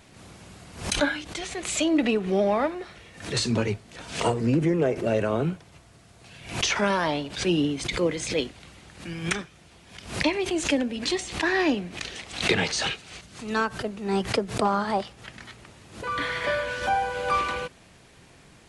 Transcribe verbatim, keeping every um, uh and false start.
Oh, he doesn't seem to be warm. Listen, buddy, I'll leave your nightlight on. Try, please, to go to sleep. Mm-hmm. Everything's gonna be just fine. Good night, son. Not good night, goodbye.